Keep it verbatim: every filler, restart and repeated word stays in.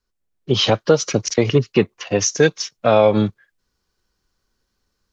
Ich habe das tatsächlich getestet. Ähm,